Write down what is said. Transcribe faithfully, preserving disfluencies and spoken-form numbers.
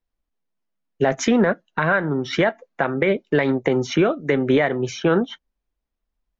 La Xina ha anunciat també la intenció d'enviar missions